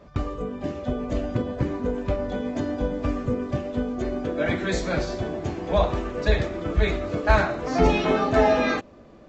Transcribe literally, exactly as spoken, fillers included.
Merry Christmas. One, two, three, and...